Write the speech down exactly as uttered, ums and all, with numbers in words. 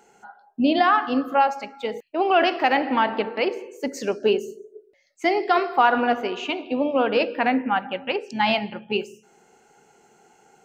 நிலா infrastructures இவங்களுடைய current market price six rupees. Chingam formalisation இவங்களுடைய current market price nine rupees.